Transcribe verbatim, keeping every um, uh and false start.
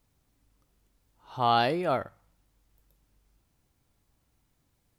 海尔